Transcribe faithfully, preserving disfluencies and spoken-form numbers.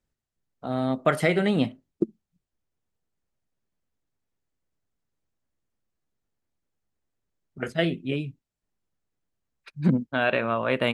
अ, परछाई तो नहीं है? परछाई यही। अरे वाह भाई,